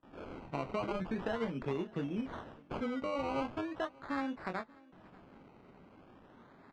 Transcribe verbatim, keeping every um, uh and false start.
어서 seven, please. 근데 혼잡한 다락